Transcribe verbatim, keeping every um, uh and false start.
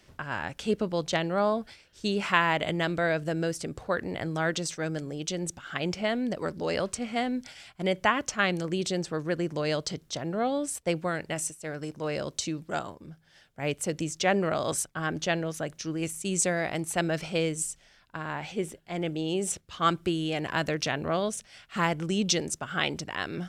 uh, capable general. He had a number of the most important and largest Roman legions behind him that were loyal to him. And at that time, the legions were really loyal to generals. They weren't necessarily loyal to Rome, right? So these generals, um, generals like Julius Caesar and some of his Uh, his enemies, Pompey and other generals, had legions behind them